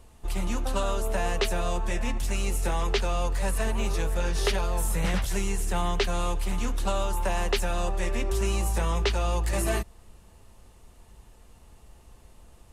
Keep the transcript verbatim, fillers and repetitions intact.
Can you close that door? Baby, please don't go, cause I need you for sure. Saying please don't go. Can you close that door? Baby, please don't go, cause I